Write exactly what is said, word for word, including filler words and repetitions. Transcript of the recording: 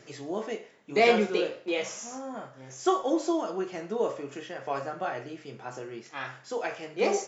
it's worth it, you then just you do take it. Yes. Ah. yes so also we can do a filtration. For example, I live in Pasir Ris, ah. so I can do yes.